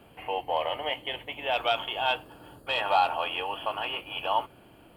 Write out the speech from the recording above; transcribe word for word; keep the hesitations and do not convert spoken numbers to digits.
و باران مه گرفتگی در برخی از محورهای استانهای ایلام